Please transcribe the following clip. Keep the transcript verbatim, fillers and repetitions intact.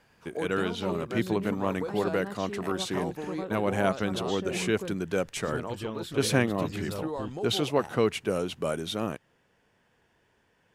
at Arizona. People have been running quarterback controversy and now what happens, or the shift in the depth chart. Just hang on, people. This is what Coach does by design.